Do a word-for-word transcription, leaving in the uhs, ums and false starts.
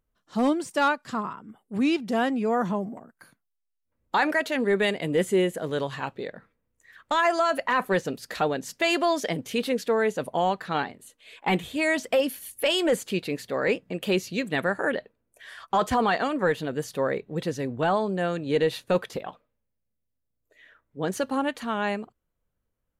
Homes dot com. We've done your homework. I'm Gretchen Rubin, and this is A Little Happier. I love aphorisms, koans, fables, and teaching stories of all kinds. And here's a famous teaching story in case you've never heard it. I'll tell my own version of this story, which is a well-known Yiddish folktale. Once upon a time,